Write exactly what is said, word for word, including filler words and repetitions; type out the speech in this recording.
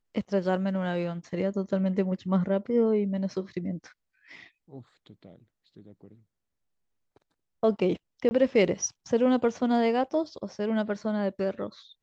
estrellarme en un avión. Sería totalmente mucho más rápido y menos sufrimiento. Uf, total, estoy de acuerdo. Ok, ¿qué prefieres? ¿Ser una persona de gatos o ser una persona de perros?